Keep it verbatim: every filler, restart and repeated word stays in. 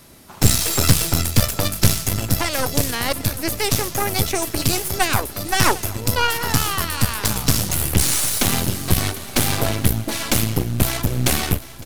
Hello, good night. The station point and show begins now. Now! Now!